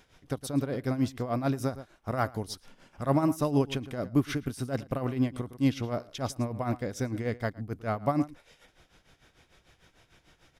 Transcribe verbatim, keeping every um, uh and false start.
Центра экономического анализа «Ракурс». Роман Солодченко, бывший председатель правления крупнейшего частного банка СНГ, как БТА-банк,